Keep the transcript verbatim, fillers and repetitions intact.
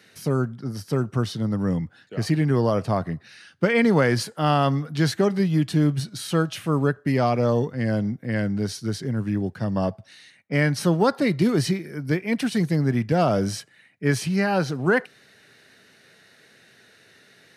third the third person in the room because yeah. he didn't do a lot of talking. But anyways, um, just go to the YouTubes, search for Rick Beato, and and this this interview will come up. And so what they do is he the interesting thing that he does is he has Rick